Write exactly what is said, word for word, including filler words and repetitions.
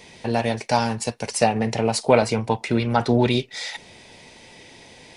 la realtà in sé per sé, mentre alla scuola si è un po' più immaturi